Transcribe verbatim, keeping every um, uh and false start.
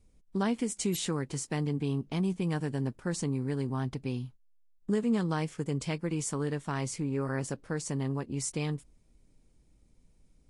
Life is too short to spend in being anything other than the person you really want to be. Living a life with integrity solidifies who you are as a person and what you stand for.